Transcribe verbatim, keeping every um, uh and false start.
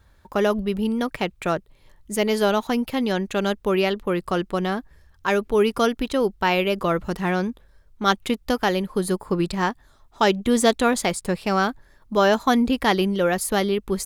সকলক বিভিন্ন ক্ষেত্ৰত যেনে জনসংখ্যা নিয়ন্ত্ৰণত পৰিয়াল পৰিকল্পনা আৰু পৰিকল্পিত উপায়েৰে গৰ্ভধাৰণ, মাতৃত্বকালীন সুযোগ সুবিধা, সদ্যোজাতৰ স্বাস্থ্যসেৱা, বয়ঃসন্ধিকালীন ল'ৰা ছোৱালীৰ পুষ্টি